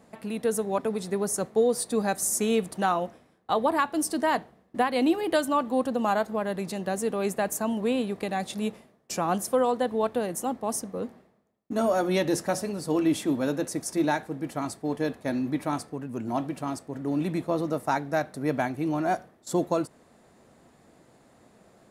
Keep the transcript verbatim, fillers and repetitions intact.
liters of water which they were supposed to have saved now. Uh, what happens to that? That anyway does not go to the Marathwada region, does it? Or is that some way you can actually transfer all that water? It's not possible. No, uh, we are discussing this whole issue, whether that sixty lakh would be transported, can be transported, will not be transported, only because of the fact that we are banking on a so-called